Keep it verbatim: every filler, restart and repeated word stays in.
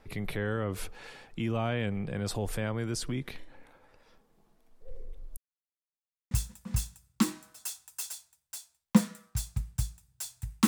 taking care of Eli and, and his whole family this week.